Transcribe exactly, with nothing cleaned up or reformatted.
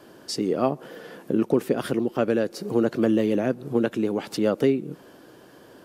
سيئة. نقول في آخر المقابلات هناك من لا يلعب، هناك اللي هو احتياطي.